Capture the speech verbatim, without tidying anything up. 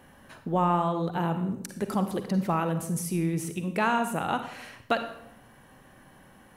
while um, the conflict and violence ensues in Gaza. But